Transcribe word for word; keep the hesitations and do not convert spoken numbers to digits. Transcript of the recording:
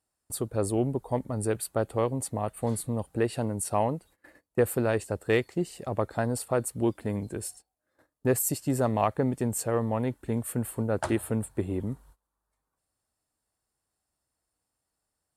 zur Person bekommt man selbst bei teuren Smartphones nur noch blechernen Sound, der vielleicht erträglich, aber keinesfalls wohlklingend ist. Lässt sich dieser Makel mit den Saramonic Blink fünfhundert T fünf beheben?